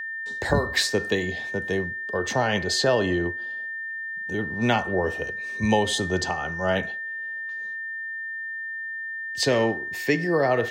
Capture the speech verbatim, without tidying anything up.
perks that they that they are trying to sell you, they're not worth it most of the time, right? So figure out if